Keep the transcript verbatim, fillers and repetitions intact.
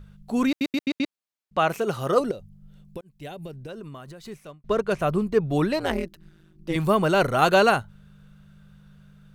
Courier parcel हरवलं पण त्याबद्दल माझ्याशी संपर्क साधून ते बोलले नाहीत तेव्हा मला राग आला.